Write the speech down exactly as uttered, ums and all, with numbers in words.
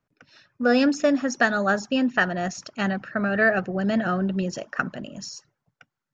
Williamson has been a lesbian feminist and a promoter of women-owned music companies.